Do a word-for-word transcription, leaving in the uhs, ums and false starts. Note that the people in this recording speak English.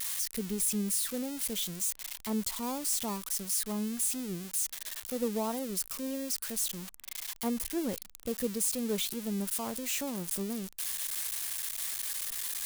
could be seen swimming fishes and tall stalks of swaying seaweeds, for the water was clear as crystal, and through it they could distinguish even the farther shore of the lake.